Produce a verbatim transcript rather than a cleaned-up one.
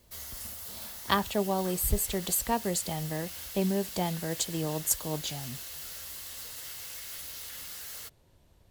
After Wally's sister discovers Denver, they move Denver to the old school gym.